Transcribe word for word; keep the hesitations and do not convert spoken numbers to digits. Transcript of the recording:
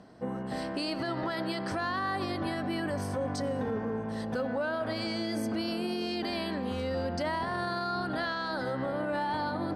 Even when you're crying, you're beautiful too. The world is beating you down. I'm around.